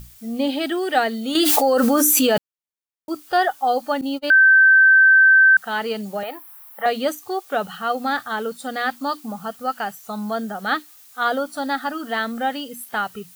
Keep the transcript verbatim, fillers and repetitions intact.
नेहरू र ली कोर्बुसियर उत्तर औपनिवेश कार्यान्वयन र यसको प्रभावमा आलोचनात्मक महत्त्वका सम्बन्धमा आलोचनाहरू राम्ररी स्थापित